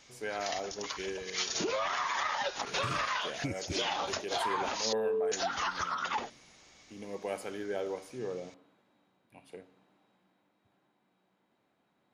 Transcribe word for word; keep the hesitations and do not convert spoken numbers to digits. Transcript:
sea algo que, que, que haga que, que quiera seguir las normas y, y, y no me pueda salir de algo así, ¿verdad? No sé.